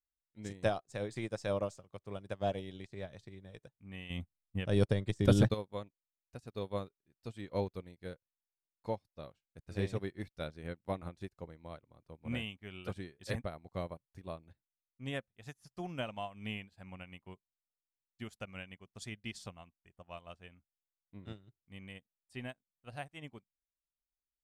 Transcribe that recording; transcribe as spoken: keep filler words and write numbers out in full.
Niin. Sitten se, siitä seuraavassa alkoi tulla niitä värillisiä esineitä. Niin. Jep. Tai jotenkin sille. Tässä tuo vaan, tässä tuo vaan tosi outo niinkö kohtaus, että se niin. ei sovi yhtään siihen vanhan sitcomin maailmaan. Tuommoinen niin, kyllä. tosi sen... epämukava tilanne. Niin, jep. Ja sitten se tunnelma on niin semmoinen niinku, just tämmöinen niinku tosi dissonantti tavallaan siinä. Mm. Niin, niin siinä tässä heti niinku